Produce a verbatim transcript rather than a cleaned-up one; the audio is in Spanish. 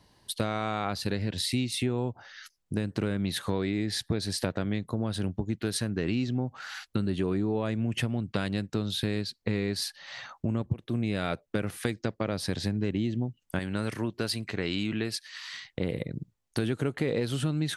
gusta hacer ejercicio. Dentro de mis hobbies, pues está también como hacer un poquito de senderismo. Donde yo vivo hay mucha montaña, entonces es una oportunidad perfecta para hacer senderismo. Hay unas rutas increíbles. eh, entonces yo creo que esos son mis